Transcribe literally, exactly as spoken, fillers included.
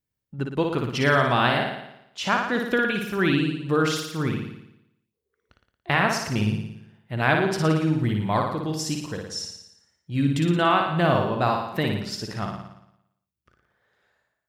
The book of Jeremiah, chapter thirty-three, verse three. Ask me, and I will tell you remarkable secrets you do not know about things to come.